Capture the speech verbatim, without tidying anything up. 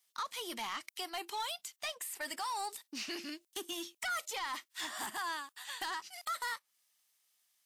I'll pay you back. Get my point? Thanks for the gold. Gotcha!